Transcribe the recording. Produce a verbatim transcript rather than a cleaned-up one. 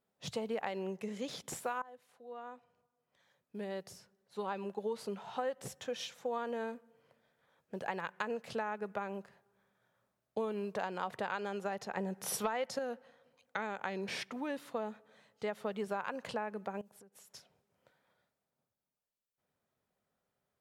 Stell dir einen Gerichtssaal vor mit so einem großen Holztisch vorne, mit einer Anklagebank und dann auf der anderen Seite eine zweite, äh, einen Stuhl, vor, der vor dieser Anklagebank sitzt.